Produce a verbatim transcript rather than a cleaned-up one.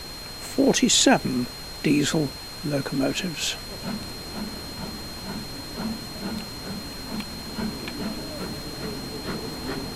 forty-seven diesel locomotives.